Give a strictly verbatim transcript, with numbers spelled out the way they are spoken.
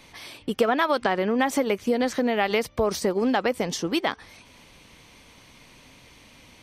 y que van a votar en unas elecciones generales por segunda vez en su vida.